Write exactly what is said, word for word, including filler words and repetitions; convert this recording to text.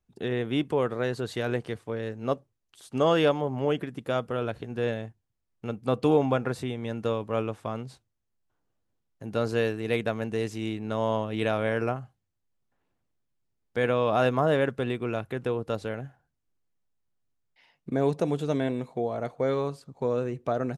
Eh, vi por redes sociales que fue, no, no digamos muy criticada, pero la gente no, no tuvo un buen recibimiento para los fans. Entonces directamente decidí no ir a verla. Pero además de ver películas, ¿qué te gusta hacer? Me gusta mucho también jugar a juegos, juegos de disparo.